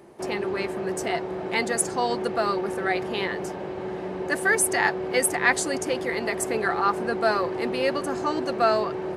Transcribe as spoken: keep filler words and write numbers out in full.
hand away from the tip and just hold the bow with the right hand. The first step is to actually take your index finger off of the bow and be able to hold the bow